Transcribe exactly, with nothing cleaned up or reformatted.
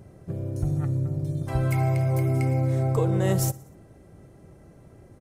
Con este